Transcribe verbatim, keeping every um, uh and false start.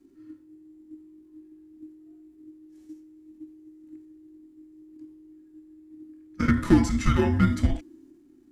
Then concentrate on mental